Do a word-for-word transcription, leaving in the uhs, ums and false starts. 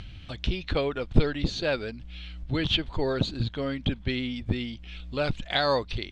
a key code of thirty-seven, which of course is going to be the left arrow key.